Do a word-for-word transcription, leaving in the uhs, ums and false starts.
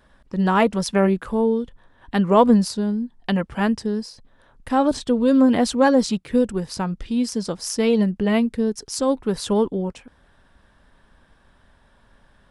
The night was very cold, and Robinson, an apprentice, covered the women as well as he could with some pieces of sail and blankets soaked with salt water.